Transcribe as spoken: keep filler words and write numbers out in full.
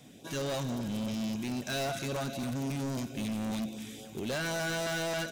وهم بالآخرة هم يوقنون. أولئك